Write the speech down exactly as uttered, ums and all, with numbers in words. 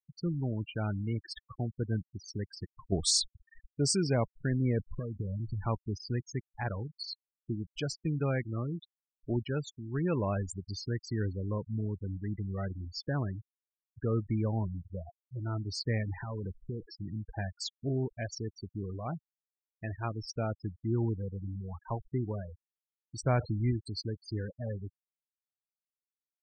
to launch our next Confident Dyslexic course. This is our premier program to help dyslexic adults who have just been diagnosed or just realize that dyslexia is a lot more than reading, writing and spelling, go beyond that and understand how it affects and impacts all aspects of your life and how to start to deal with it in a more healthy way, to start to use dyslexia as a